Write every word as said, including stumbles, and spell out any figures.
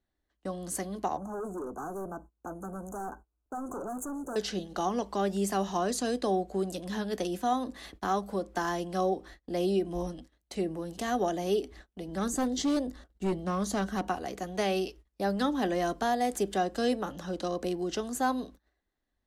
用繩綁好搖擺嘅物品等等嘅。當局呢針對全港六個易受海水倒灌影響嘅地方，包括大澳、鯉魚門、屯門嘉和里、聯安新村、元朗上下白泥等地，又安排旅遊巴呢接載居民去到庇護中心。